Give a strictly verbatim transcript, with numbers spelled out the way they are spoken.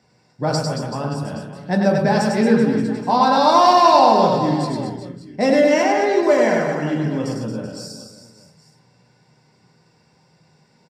wrestling content, and the best interviews on all of YouTube, and in anywhere where you can listen to this.